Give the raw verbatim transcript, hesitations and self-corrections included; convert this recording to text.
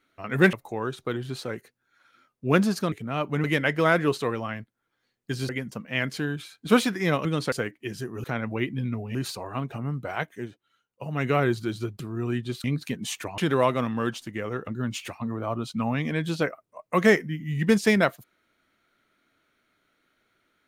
on eventually, of course, but it's just like, when's this going to come up? When again, that Galadriel storyline is just like getting some answers, especially, you know, I'm going to start like, is it really kind of waiting in the wings? Is Sauron coming back? Is, oh my God, is, is the really just things getting stronger? Actually, they're all going to merge together, younger and stronger without us knowing. And it's just like, okay, you've been saying that for